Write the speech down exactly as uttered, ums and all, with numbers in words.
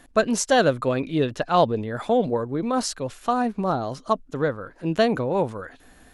But instead of going either to Albany or homeward, we must go five miles up the river, and then go over it.